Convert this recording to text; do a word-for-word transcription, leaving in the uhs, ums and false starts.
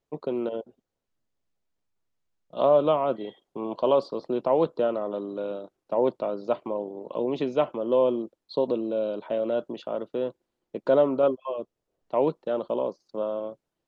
ممكن. اه لا عادي. مم، خلاص اصلي اتعودت يعني على ال... اتعودت على الزحمة و... او مش الزحمة، اللي هو صوت ال- الحيوانات، مش عارف ايه الكلام ده اللي هو اتعودت يعني خلاص. ف